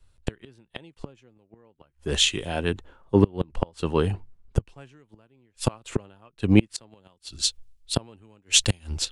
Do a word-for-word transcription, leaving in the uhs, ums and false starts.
"There isn't any pleasure in the world like this," she added, a little impulsively. "The pleasure of letting your thoughts run out to meet someone else's, someone who understands."